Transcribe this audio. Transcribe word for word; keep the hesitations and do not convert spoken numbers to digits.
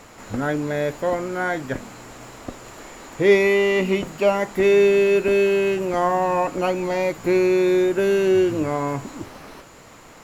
Ngày mẹ con nay he hi cha cứ ngọ ngày mẹ cứ ngọ